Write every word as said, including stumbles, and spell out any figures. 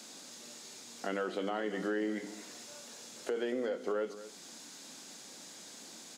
And there's a ninety degree fitting that threads